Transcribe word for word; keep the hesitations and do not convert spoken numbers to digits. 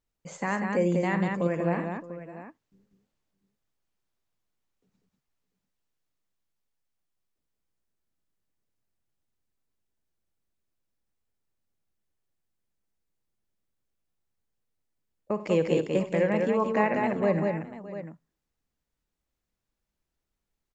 Interesante, dinámico, ¿verdad? Ok, ok, ok, espero no equivocarme. Bueno, bueno.